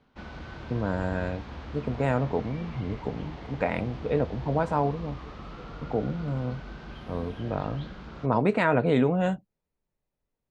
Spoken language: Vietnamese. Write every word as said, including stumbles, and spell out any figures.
Nhưng mà cái trong cái ao nó cũng hình như cũng cũng cạn, ý là cũng không quá sâu đúng không? Nó cũng ờ, ừ, cũng đỡ. Nhưng mà không biết cái ao là cái gì luôn ha.